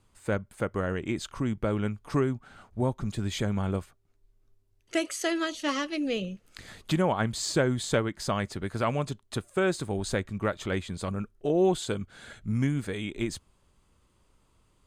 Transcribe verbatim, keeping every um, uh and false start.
Feb- February. It's Crew Bolan. Crew, welcome to the show, my love. Thanks so much for having me. Do you know what? I'm so, so excited because I wanted to first of all say congratulations on an awesome movie. It's